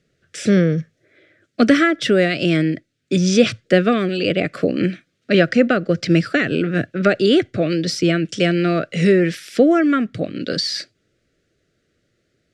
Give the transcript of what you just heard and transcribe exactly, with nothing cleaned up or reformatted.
Mm. Och det här tror jag är en jättevanlig reaktion. Och jag kan ju bara gå till mig själv. Vad är pondus egentligen och hur får man pondus?